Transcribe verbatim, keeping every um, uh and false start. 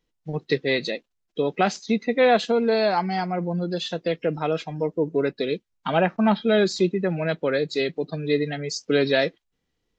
ভর্তি হয়ে যাই। তো ক্লাস থ্রি থেকে আসলে আমি আমার বন্ধুদের সাথে একটা ভালো সম্পর্ক গড়ে তুলি। আমার এখন আসলে স্মৃতিতে মনে পড়ে যে প্রথম যেদিন আমি স্কুলে যাই,